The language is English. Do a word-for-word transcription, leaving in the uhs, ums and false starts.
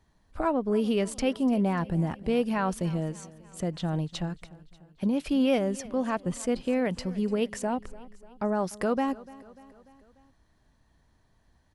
"Probably he is taking a nap in that big house of his," said Johnny Chuck. "And if he is, we'll have to sit here until he wakes up, or else go back